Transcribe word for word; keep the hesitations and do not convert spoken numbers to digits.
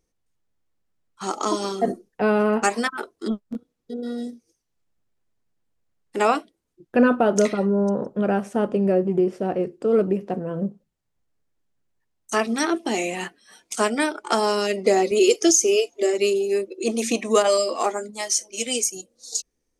Heeh. Eh, Karena mm, kenapa? Kenapa tuh kamu ngerasa tinggal di desa itu lebih tenang? Karena apa ya? Karena eh, dari itu sih, dari individual orangnya sendiri sih.